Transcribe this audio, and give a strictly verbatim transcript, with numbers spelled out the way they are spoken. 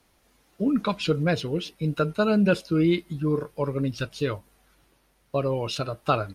Un cop sotmesos, intentaren destruir llur organització, però s'adaptaren.